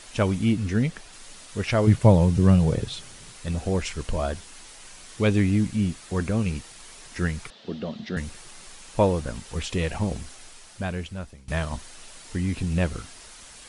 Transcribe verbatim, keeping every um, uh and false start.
Shall we eat and drink, or shall we follow the runaways? And the horse replied, Whether you eat or don't eat, drink or don't drink, follow them or stay at home, matters nothing now, for you can never